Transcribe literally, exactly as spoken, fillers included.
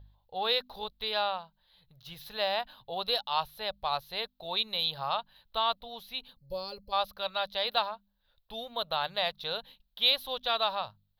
ओए खोतेआ। जिसलै ओह्दे आस्सै-पास्सै कोई नेईं हा तां तूं उस्सी बाल पास करना चाहिदा हा। तूं मदानै च केह् सोचा दा हा?